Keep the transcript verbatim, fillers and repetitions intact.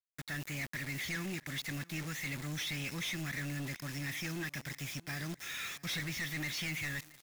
importante a prevención e por este motivo celebrouse hoxe unha reunión de coordinación na que participaron os servizos de emerxencia